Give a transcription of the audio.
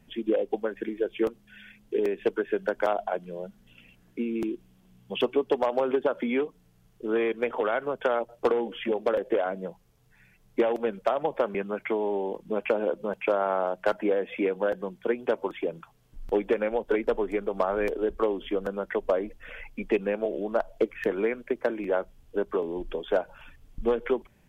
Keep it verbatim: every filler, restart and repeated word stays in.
posibilidad de comercialización eh, se presenta cada año, ¿eh? Y nosotros tomamos el desafío de mejorar nuestra producción para este año y aumentamos también nuestro nuestra nuestra cantidad de siembra en un treinta por ciento. Hoy tenemos treinta por ciento más de, de producción en nuestro país y tenemos una excelente calidad de producto. O sea, nuestro